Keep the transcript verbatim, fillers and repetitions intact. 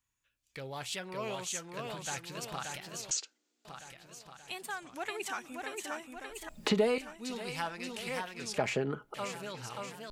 Go watch Young Royals. Young Royals. Come back to this podcast. podcast. Anton, what are we talking about today? Today, we will be having a character discussion of Wilhelm.